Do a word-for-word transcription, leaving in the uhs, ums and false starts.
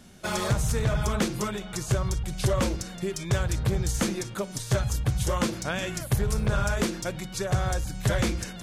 I say I run it, run it, cause I'm in control. Hypnotic Hennessy, a couple shots of Patron. I ain't you feeling nice, I get your eyes a kite.